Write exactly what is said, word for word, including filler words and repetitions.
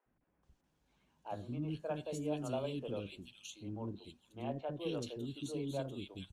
Administratzailea nolabait erosi, limurtu, mehatxatu edo seduzitu egin behar duzu.